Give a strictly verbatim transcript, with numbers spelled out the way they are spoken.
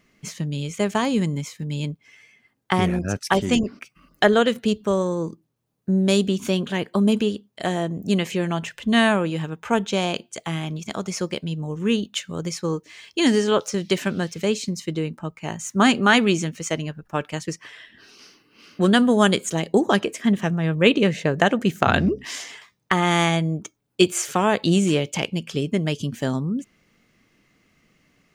this for me? Is there value in this for me? And and yeah, I think a lot of people maybe think like, oh, maybe, um, you know, if you're an entrepreneur or you have a project and you think, oh, this will get me more reach, or this will, you know, there's lots of different motivations for doing podcasts. My my reason for setting up a podcast was, well, number one, it's like, oh, I get to kind of have my own radio show. That'll be fun. And it's far easier technically than making films.